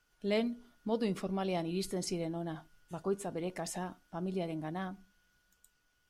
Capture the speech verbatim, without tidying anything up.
Lehen, modu informalean iristen ziren hona, bakoitza bere kasa, familiarengana...